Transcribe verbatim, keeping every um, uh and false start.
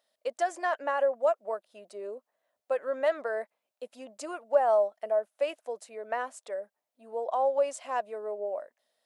It does not matter what work you do, but remember, if you do it well and are faithful to your master, you will always have your reward.